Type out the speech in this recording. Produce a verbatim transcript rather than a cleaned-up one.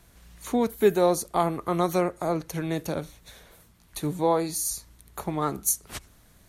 Food videos are another alternative to voice commands.